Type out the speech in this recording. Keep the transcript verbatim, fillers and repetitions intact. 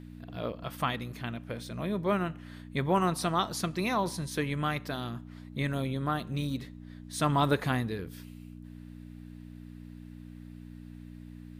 a, a fighting kind of person, or you're born on you're born on some something else, and so you might uh, you know you might need some other kind of